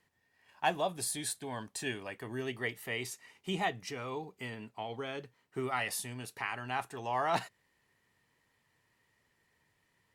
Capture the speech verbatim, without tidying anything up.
I love the Sue Storm too, like a really great face. He had Joe in All Red, who I assume is patterned after Laura.